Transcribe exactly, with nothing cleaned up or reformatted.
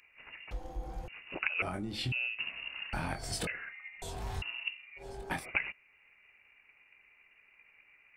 Ah, nicht. Ah, das ist doch.